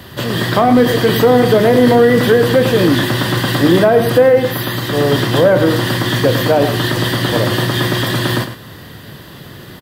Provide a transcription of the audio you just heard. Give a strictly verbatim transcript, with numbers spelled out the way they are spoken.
Comments or concerns on any marine transmission in the United States or wherever, just Skype, whatever.